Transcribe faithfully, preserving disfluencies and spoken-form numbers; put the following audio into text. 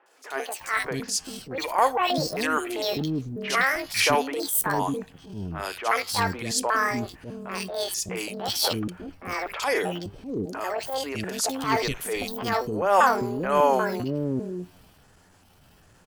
Titanic. You already interviewed John Shelby Spong. Uh, John Shelby Spong uh, is a uh, retired uh, within the Episcopalian faith, well known